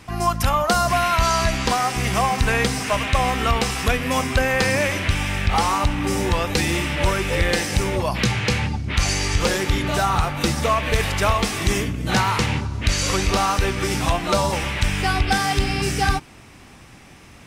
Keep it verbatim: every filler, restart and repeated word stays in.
một thầu lá bay mà vì hôm đây và tóm lâu mình một day à bùa thì ngồi kề đua về guitar thì có biết trong nhịp nào khuyên la để vì hôm lâu